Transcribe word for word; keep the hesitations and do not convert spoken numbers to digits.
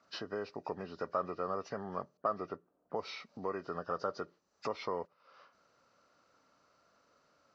τις ιδέες που κομίζετε πάντοτε. Αναρωτιέμαι πάντοτε πώς μπορείτε να κρατάτε τόσο